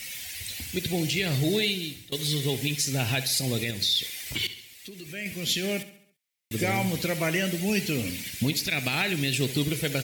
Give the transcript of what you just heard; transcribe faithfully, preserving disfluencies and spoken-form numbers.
Muito bom dia, Rui, e todos os ouvintes da Rádio São Lourenço. Tudo bem com o senhor? Tudo Calmo, bem. Trabalhando muito? Muito trabalho, o mês de outubro foi bastante